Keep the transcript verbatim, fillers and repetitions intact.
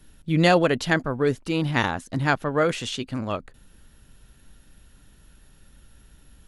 You know what a temper Ruth Dean has and how ferocious she can look.